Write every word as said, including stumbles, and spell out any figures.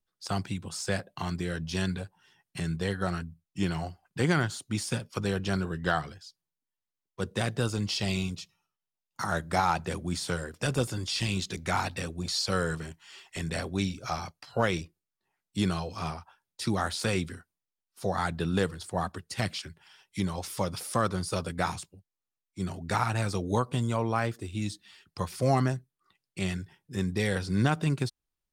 Some people set on their agenda, and they're going to, you know, they're going to be set for their agenda regardless. But that doesn't change our God that we serve. That doesn't change the God that we serve and, and that we uh, pray, you know, uh, to our Savior for our deliverance, for our protection, you know, for the furtherance of the gospel. You know, God has a work in your life that he's performing, and then there's nothing can